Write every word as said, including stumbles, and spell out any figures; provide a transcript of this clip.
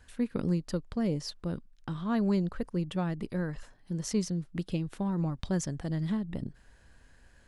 frequently took place, but a high wind quickly dried the earth, and the season became far more pleasant than it had been.